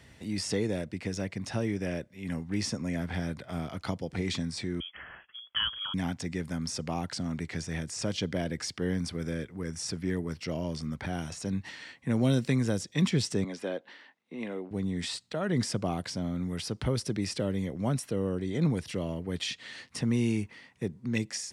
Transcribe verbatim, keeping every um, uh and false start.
You say that because I can tell you that, you know, recently I've had uh, a couple patients who not to give them Suboxone because they had such a bad experience with it, with severe withdrawals in the past. And, you know, one of the things that's interesting is that, you know, when you're starting Suboxone, we're supposed to be starting it once they're already in withdrawal, which to me, it makes